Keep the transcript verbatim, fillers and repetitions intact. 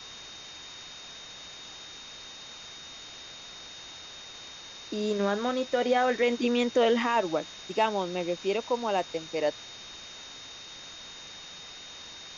Y no han monitoreado el rendimiento del hardware. Digamos, me refiero como a la temperatura.